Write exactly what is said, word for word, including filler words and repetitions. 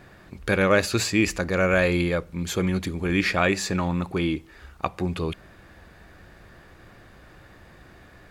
Per il resto sì, staggererei i suoi minuti con quelli di Shai, se non quei appunto